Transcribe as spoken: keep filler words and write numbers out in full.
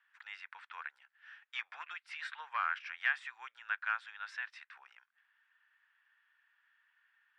в книзі повторення. І будуть ці слова, що я сьогодні наказую на серці твоїм.